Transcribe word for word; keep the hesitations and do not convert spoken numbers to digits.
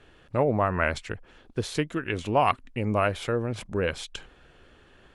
No, my master, the secret is locked in thy servant's breast.